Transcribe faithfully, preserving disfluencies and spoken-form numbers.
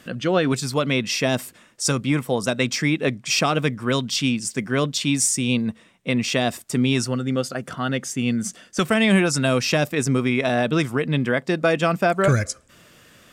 of joy, which is what made Chef so beautiful, is that they treat a shot of a grilled cheese. The grilled cheese scene in Chef, to me, is one of the most iconic scenes. So for anyone who doesn't know, Chef is a movie, uh, I believe, written and directed by Jon Favreau. Correct.